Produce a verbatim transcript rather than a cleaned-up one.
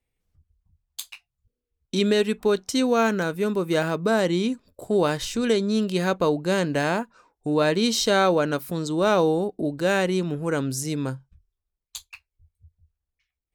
Imeripotiwa na vyombo vya habari kuwa shule nyingi hapa Uganda huwalisha wanafunzi wao ugali muhula mzima.